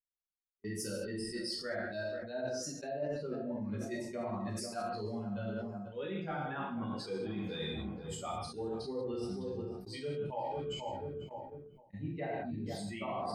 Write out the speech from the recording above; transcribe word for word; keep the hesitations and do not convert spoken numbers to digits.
It's uh, it's it's scrapped. That that's that episode one. It's it's gone. It's that was a one and done. Well, anytime Mountain Monk says anything, stop. It's worth listening to. He doesn't talk. He doesn't talk. And he's got he's got